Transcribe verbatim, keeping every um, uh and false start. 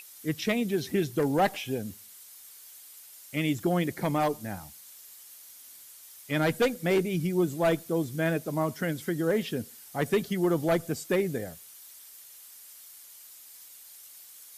It changes his direction, and he's going to come out now. And I think maybe he was like those men at the Mount Transfiguration. I think he would have liked to stay there.